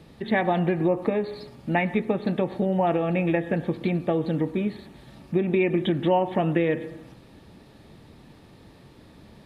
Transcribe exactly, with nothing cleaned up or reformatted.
which have one hundred workers, ninety percent of whom are earning less than fifteen thousand rupees, will be able to draw from their